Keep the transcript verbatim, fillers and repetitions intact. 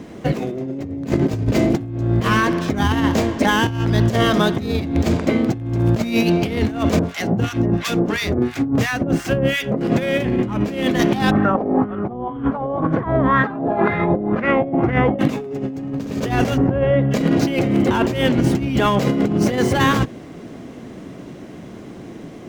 I tried time and time again to end up as nothing but friends. As I say, hey, I've been after a long, long time. Can't tell you. As I say, chick, I've been the sweet on since I